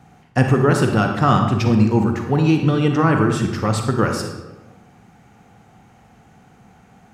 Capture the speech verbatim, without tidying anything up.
at Progressive dot com to join the over twenty-eight million drivers who trust Progressive.